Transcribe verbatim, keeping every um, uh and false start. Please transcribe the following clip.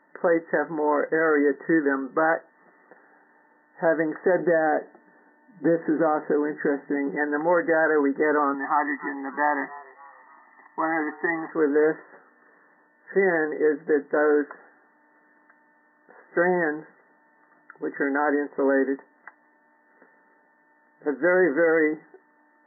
plates have more area to them. But having said that, this is also interesting, and the more data we get on the hydrogen, the better. One of the things with this fin is that those strands, which are not insulated, have very, very